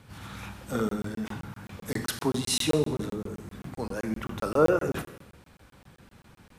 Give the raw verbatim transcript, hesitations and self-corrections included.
euh, exposition qu'on a eue tout à l'heure,